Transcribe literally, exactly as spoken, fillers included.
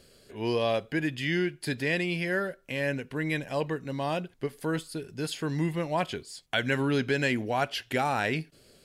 We'll uh, bid adieu to Danny here and bring in Albert Nahmad. But first, uh, this for Movement Watches. I've never really been a watch guy,